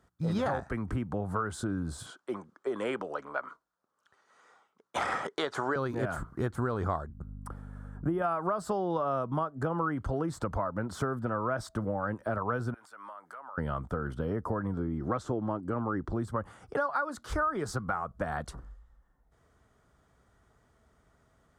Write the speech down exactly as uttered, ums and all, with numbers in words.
in yeah. helping people versus en- enabling them. It's really yeah. it's it's really hard. The uh, Russell uh, Montgomery Police Department served an arrest warrant at a residence in Montgomery on Thursday, according to the Russell Montgomery Police Department. You know, I was curious about that.